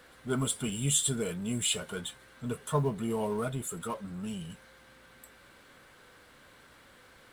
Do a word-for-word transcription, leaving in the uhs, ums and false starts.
They must be used to their new shepherd, and have probably already forgotten me.